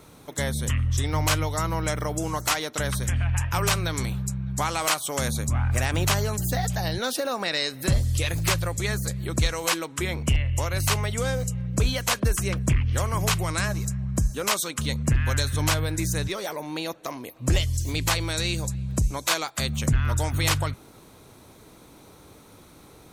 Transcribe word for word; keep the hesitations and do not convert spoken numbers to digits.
Que ese, si no me lo gano, le robo uno a calle trece. Hablan de mí, palabrazo ese. Grammy pa' John Z, él no se lo merece. ¿Quieres que tropiece? Yo quiero verlos bien. Por eso me llueve, billetes de cien. Yo no juzgo a nadie, yo no soy quien. Por eso me bendice Dios y a los míos también. Blitz. Mi país me dijo, no te la eches. No confía en cualquier